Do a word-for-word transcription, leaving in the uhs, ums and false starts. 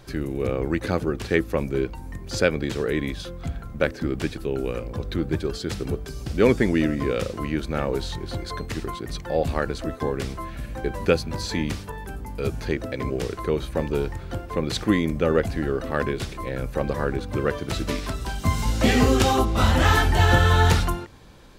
to uh, recover tape from the seventies or eighties back to the digital uh, or to a digital system. But the only thing we uh, we use now is, is, is computers. It's all hard disk recording. It doesn't see uh, tape anymore. It goes from the from the screen direct to your hard disk, and from the hard disk direct to the C D.